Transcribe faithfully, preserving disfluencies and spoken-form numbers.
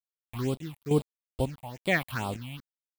หยุดหยุดผมขอแก้ข่าวนี้